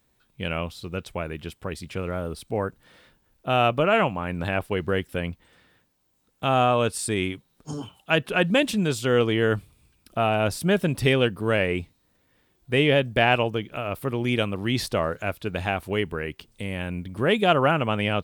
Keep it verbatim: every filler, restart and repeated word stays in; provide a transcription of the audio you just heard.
you know, so that's why they just price each other out of the sport. Uh, but I don't mind the halfway break thing. Uh, let's see. I, I'd mentioned this earlier. Uh, Smith and Taylor Gray, they had battled uh, for the lead on the restart after the halfway break, and Gray got around him on the outside.